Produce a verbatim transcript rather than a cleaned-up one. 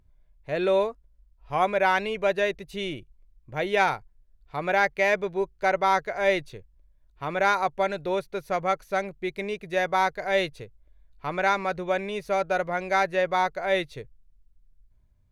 Hello, हम रानी बजैत छी, भैया, हमरा कैब बुक करबाक अछि, हमरा अपन दोस्तसभक सङ्ग पिकनिक जयबाक अछि, हमरा मधुबनीसँ दरभङ्गा जयबाक अछि।